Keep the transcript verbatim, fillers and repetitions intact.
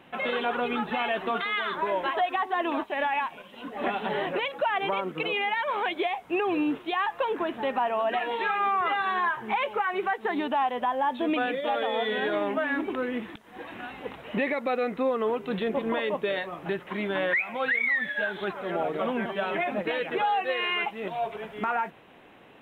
della provinciale è tolto qualcosa. Sei Casaluce, ragazzi, nel quale descrive la moglie Nunzia con queste parole. E qua mi faccio aiutare dall'amministratore. Diego Abbatantuono molto gentilmente descrive la moglie Nunzia in questo modo. Nunzia, ma la